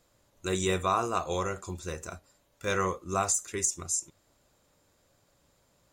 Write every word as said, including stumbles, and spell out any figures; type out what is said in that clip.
Le lleva la hora completa, pero Last Christmas